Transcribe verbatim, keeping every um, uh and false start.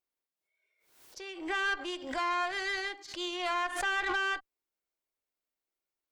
Cigga vigga öcski a szarvat,